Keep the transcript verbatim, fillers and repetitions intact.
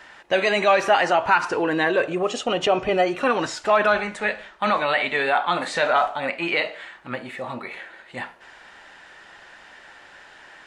There we go then, guys, that is our pasta all in there. Look, you just want to jump in there, you kind of want to skydive into it. I'm not going to let you do that. I'm going to serve it up, I'm going to eat it and make you feel hungry. Yeah.